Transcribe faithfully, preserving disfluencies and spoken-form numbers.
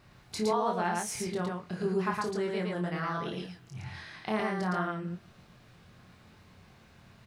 to all of us who don't, who have to live in liminality. Yeah. And um,